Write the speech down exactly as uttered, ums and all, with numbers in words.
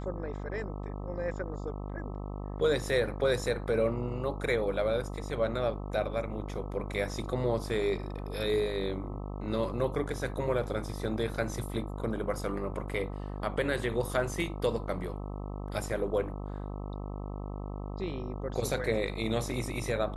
forma diferente. Una de esas nos sorprende. Puede ser, puede ser, pero no creo. La verdad es que se van a tardar mucho, porque así como se... Eh, no, no creo que sea como la transición de Hansi Flick con el Barcelona, porque apenas llegó Hansi, todo cambió hacia lo bueno. Sí, por Cosa supuesto. que... Y, no, y, y se adaptó